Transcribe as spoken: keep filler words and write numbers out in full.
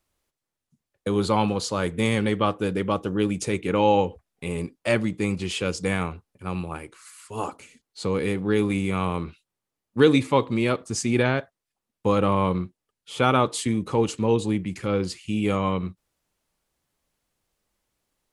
it was almost like, damn, they about to, they about to really take it all, and everything just shuts down. And I'm like, fuck. So it really, um, really fucked me up to see that. But um, shout out to Coach Mosley, because he, um,